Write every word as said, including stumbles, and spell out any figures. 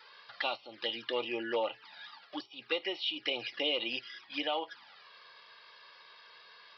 acasă în teritoriul lor. Usipetes și Tencterii erau